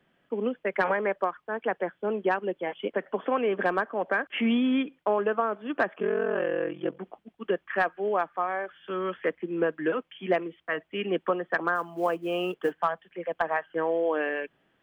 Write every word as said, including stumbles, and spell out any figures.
Pour nous, c'était quand même important que la personne garde le cachet. Fait que pour ça, on est vraiment contents. Puis, on l'a vendu parce que euh, il y a beaucoup, beaucoup de travaux à faire sur cet immeuble-là. Puis, la municipalité n'est pas nécessairement en moyen de faire toutes les réparations euh,